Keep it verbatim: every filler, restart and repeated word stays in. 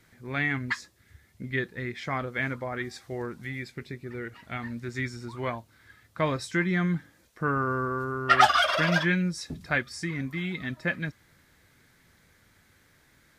lambs get a shot of antibodies for these particular um, diseases as well. Clostridium perfringens type C and D and tetanus